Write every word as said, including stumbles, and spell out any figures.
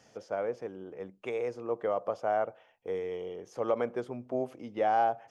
¿sabes? El el qué es lo que va a pasar, eh, solamente es un puff y ya